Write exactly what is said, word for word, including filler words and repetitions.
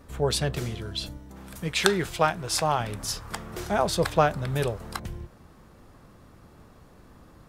four centimeters. Make sure you flatten the sides. I also flatten the middle.